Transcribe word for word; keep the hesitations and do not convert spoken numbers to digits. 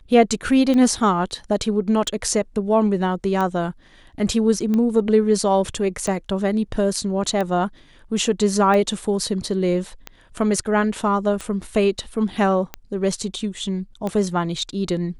He had decreed in his heart that he would not accept the one without the other, and he was immovably resolved to exact of any person whatever who should desire to force him to live, from his grandfather, from fate, from hell, the restitution of his vanished Eden.